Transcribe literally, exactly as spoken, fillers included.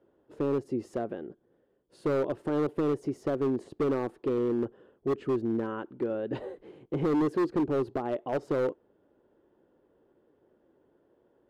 Fantasy seven. So a Final Fantasy seven spin-off game, which was not good. And this was composed by also